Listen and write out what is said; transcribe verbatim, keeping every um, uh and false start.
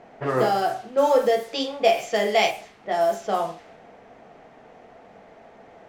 the no the thing that select the song